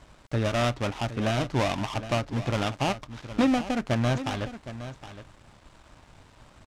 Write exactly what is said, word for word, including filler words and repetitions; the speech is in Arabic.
السيارات والحافلات ومحطات مترو الأنفاق، مما ترك الناس على